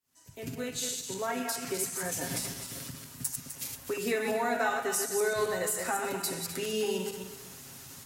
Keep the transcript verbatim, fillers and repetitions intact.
in which light is present. We hear more about this world that has come into being